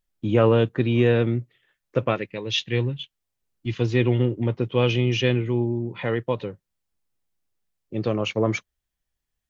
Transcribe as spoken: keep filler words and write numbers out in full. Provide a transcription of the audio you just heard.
E ela queria hum, tapar aquelas estrelas e fazer um- uma tatuagem em género Harry Potter. Então nós falamos,